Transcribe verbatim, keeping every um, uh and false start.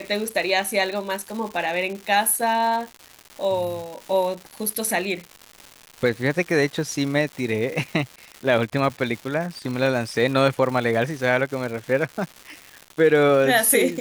¿Te gustaría así algo más como para ver en casa o, o justo salir? Pues fíjate que de hecho sí me tiré la última película, sí me la lancé, no de forma legal, si sabes a lo que me refiero. Pero Ah, sí, sí.